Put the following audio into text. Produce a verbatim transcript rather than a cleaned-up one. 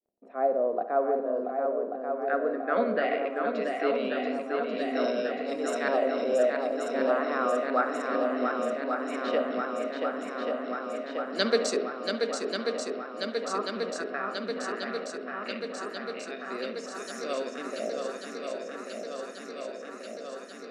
title. Like I wouldn't have, like I would, like I would, I wouldn't have known that if I'm just sitting, just sitting in this house, in this house, in my house, watching, watching, watching, watching, watching, watching. Number two, number two, number two, number two, number two, number two, number two, number two, number two, number two, number two, number two.